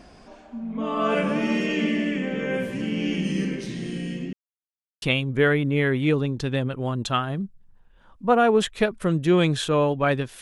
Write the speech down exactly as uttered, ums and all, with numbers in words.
Came very near yielding to them at one time, but I was kept from doing so by the